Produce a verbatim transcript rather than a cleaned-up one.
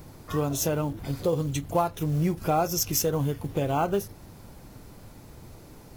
ano serão em torno de quatro mil casas que serão recuperadas.